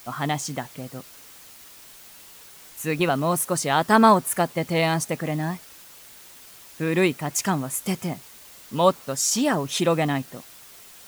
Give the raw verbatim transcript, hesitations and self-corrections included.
の話だけど。次はもう少し頭を使って提案してくれない？古い価値観は捨てて、もっと視野を広げないと。